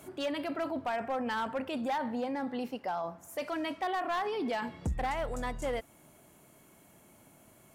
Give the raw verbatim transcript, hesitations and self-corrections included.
tiene que preocupar por nada porque ya viene amplificado. Se conecta a la radio y ya trae un H D